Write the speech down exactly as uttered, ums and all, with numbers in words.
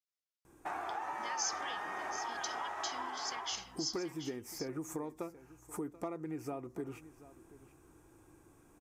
O presidente Sérgio Frota foi parabenizado pelos